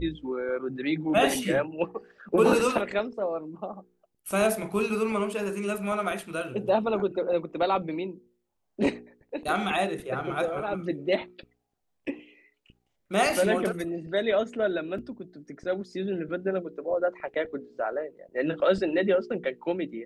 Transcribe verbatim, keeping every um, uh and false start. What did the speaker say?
فينيسيوس ورودريجو ماشي وبيلينجهام كل دول ومصر خمسة وأربعة. فاسمع كل دول ما لهمش ثلاثين لازمه وانا معيش مدرب. أنت عارف أنا كنت أنا كنت بلعب بمين؟ يا عم عارف يا عم كنت بلعب عارف بالضحك. ماشي ما فأنا كان قلت بالنسبة لي أصلا لما أنتوا كنتوا بتكسبوا السيزون اللي فات ده أنا كنت بقعد أضحك كده، كنت زعلان يعني، لأن خلاص النادي أصلا كان كوميدي.